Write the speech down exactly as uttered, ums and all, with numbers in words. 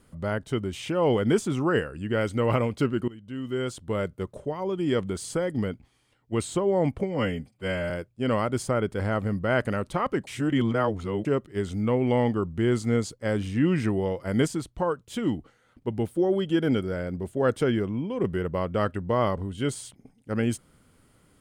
Back to the show, and this is rare. You guys know I don't typically do this, but the quality of the segment was so on point that, you know, I decided to have him back. And our topic, Shruti Lauzo, is no longer business as usual, and this is part two. But before we get into that, and before I tell you a little bit about Doctor Bob, who's just, I mean, he's